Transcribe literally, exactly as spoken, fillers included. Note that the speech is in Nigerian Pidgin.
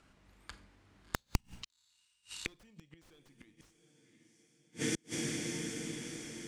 eighteen degrees centigrade.